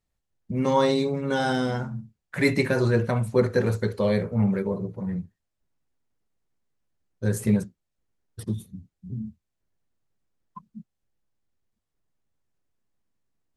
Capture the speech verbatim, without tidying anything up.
No hay una crítica social tan fuerte respecto a ver un hombre gordo, por ejemplo. Entonces tienes sus-